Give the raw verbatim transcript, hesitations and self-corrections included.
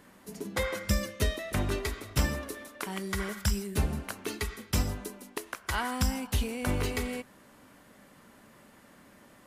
I loved you. I cared.